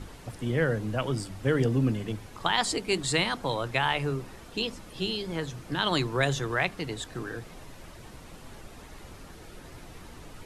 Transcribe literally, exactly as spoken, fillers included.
off the air, and that was very illuminating. Classic example, a guy who, he, he has not only resurrected his career,